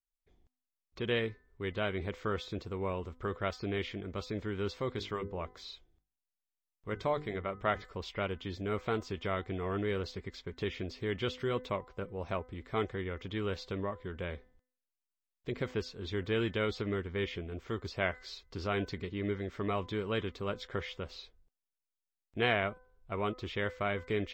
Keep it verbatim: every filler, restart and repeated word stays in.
Today, we're diving headfirst into the world of procrastination and busting through those focus roadblocks. We're talking about practical strategies, no fancy jargon or unrealistic expectations here, just real talk that will help you conquer your to-do list and rock your day. Think of this as your daily dose of motivation and focus hacks designed to get you moving from I'll do it later to let's crush this. Now, I want to share five game